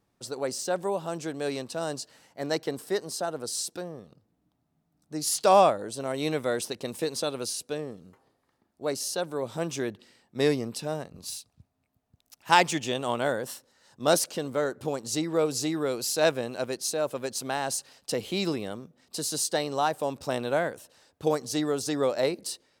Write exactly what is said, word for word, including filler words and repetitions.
that weigh several hundred million tons, and they can fit inside of a spoon. These stars in our universe that can fit inside of a spoon weigh several hundred million tons. Hydrogen on Earth must convert zero point zero zero seven of itself, of its mass, to helium to sustain life on planet Earth. zero point zero zero eight